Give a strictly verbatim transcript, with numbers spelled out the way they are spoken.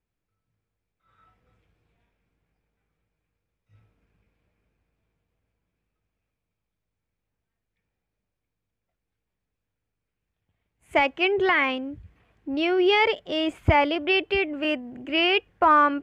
Second line, New Year is celebrated with great pomp